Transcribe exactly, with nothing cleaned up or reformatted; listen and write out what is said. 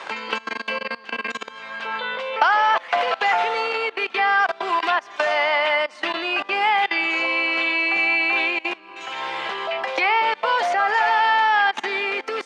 Αχ, τι παιχνίδια που μας παίζουν οι καιροί και πώς αλλάζει τους